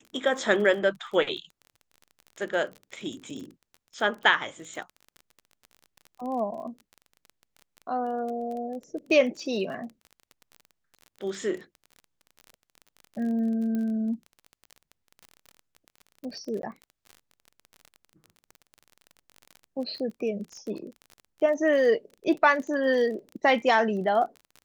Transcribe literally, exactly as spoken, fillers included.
一个成人的腿这个体积算大还是小？哦，呃，是电器吗？不是。嗯，不是啊，不是电器，但是一般是在家里的。